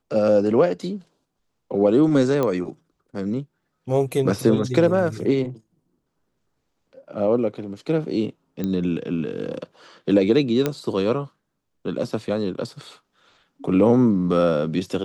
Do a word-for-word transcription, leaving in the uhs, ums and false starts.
آه دلوقتي هو ليه مزايا وعيوب، فاهمني؟ ممكن بس تقول المشكله بقى في لي. ايه؟ اقول لك المشكله في ايه، ان ال ال الاجيال الجديده الصغيره، للاسف يعني للاسف كلهم ب- بيستخدموا